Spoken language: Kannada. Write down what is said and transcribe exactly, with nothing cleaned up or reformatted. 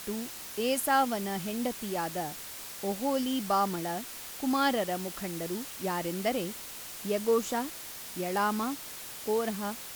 ಮತ್ತು ಏಸಾವನ ಹೆಂಡತಿಯಾದ ಒಹೊಲೀಬಾಮಳ ಕುಮಾರರ ಮುಖಂಡರು ಯಾರೆಂದರೆ ಯೆಗೂಷ, ಯಳಾಮ, ಕೋರಹ